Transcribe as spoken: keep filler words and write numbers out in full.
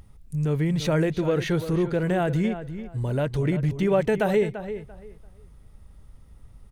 नवीन शाळेत वर्ष सुरू करण्याआधी मला थोडी भीती वाटत आहे.